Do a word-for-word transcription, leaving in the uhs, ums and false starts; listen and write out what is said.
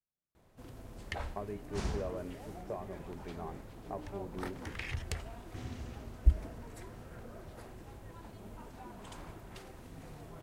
அதை கேட்டு அவன் உற்சாகம் குன்றினான். அப்போது